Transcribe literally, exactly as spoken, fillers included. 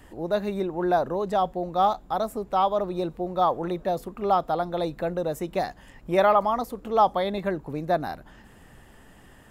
உதகையில் உள்ள ரோஜா பூங்கா, அரசு தாவரவியல் பூங்கா உள்ளிட்ட சுற்றுலா தலங்களை கண்டு ரசிக்க ஏராளமான சுற்றுலா பயணிகள் குவிந்தனர்.